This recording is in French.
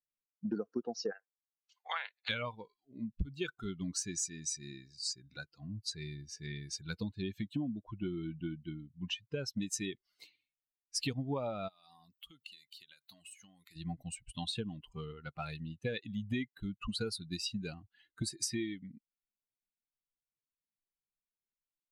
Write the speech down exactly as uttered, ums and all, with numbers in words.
de leur potentiel. Ouais. Et alors, on peut dire que donc c'est c'est c'est c'est de l'attente, c'est c'est c'est de l'attente et effectivement beaucoup de de de bullshit task, mais c'est ce qui renvoie à un truc qui est, qui est la tension quasiment consubstantielle entre l'appareil militaire et l'idée que tout ça se décide, à, que c'est, c'est